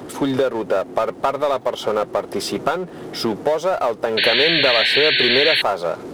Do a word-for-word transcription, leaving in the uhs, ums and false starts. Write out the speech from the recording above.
full de ruta per part de la persona participant suposa el tancament de la seva primera fase.